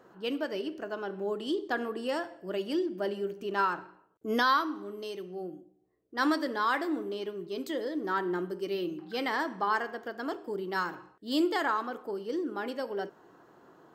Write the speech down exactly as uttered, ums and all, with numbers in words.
என்பதை பிரதமர் மோடி தன்னுடைய உரையில் வலியுறுத்தினார். நாம் முன்னேறுவோம், நமது நாடு முன்னேறும் என்று நான் நம்புகிறேன் என பாரத பிரதமர் கூறினார். இந்த ராமர் கோயில் மனிதகுல